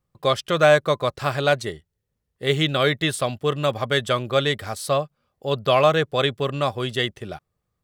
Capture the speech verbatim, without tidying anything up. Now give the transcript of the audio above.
କଷ୍ଟଦାୟକ କଥା ହେଲା ଯେ ଏହି ନଈଟି ସମ୍ପୂର୍ଣ୍ଣ ଭାବେ ଜଙ୍ଗଲୀ ଘାସ ଓ ଦଳରେ ପରିପୂର୍ଣ୍ଣ ହୋଇଯାଇଥିଲା ।